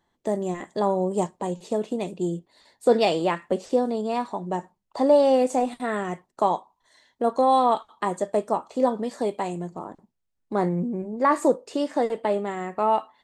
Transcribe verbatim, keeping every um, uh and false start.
ตอนเนี้ยเราอยากไปเที่ยวที่ไหนดี ส่วนใหญ่อยากไปเที่ยวในแง่ของแบบทะเลชายหาดเกาะแล้วก็อาจจะไปเกาะที่เราไม่เคยไปมาก่อนเหมือนล่าสุดที่เคยไปมาก็